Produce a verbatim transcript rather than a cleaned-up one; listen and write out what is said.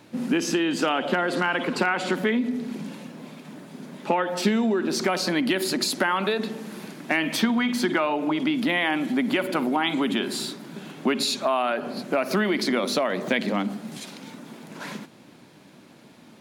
This is uh, Charismatic Catastrophe. Part two, we're discussing the gifts expounded. And two weeks ago, we began the gift of languages, which, uh, uh, three weeks ago, sorry. Thank you, hon.